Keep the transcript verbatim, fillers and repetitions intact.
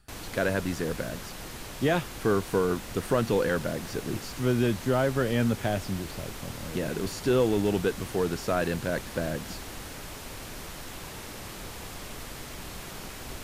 Got to have these airbags. Yeah. For for the frontal airbags, at least. For the driver and the passenger side frontal. Yeah, it was still a little bit before the side impact bags.